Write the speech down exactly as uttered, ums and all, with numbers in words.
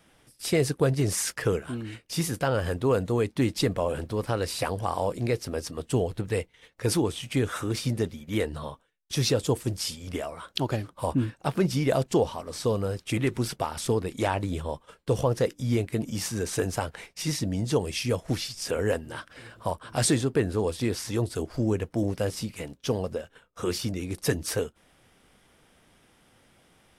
现在是关键时刻了。嗯，其实当然很多人都会对健保有很多他的想法哦，应该怎么怎么做，对不对？可是我是觉得核心的理念哦，就是要做分级医疗啦。OK， 好、哦嗯、啊，分级医疗要做好的时候呢，绝对不是把所有的压力哈、哦、都放在医院跟医师的身上，其实民众也需要负起责任呐。好、哦、啊，所以说变成说，我觉得使用者互惠的部分，但是一个很重要的核心的一个政策。